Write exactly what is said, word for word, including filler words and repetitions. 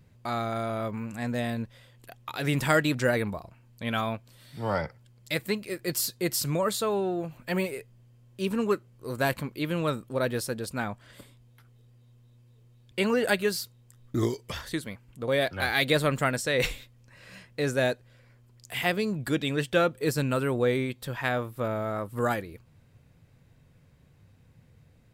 um, and then the entirety of Dragon Ball. You know, right? I think it's it's more so. I mean, even with that, even with what I just said just now, English. I guess. Excuse me. The way I, no. I guess what I'm trying to say is that having good English dub is another way to have uh, variety.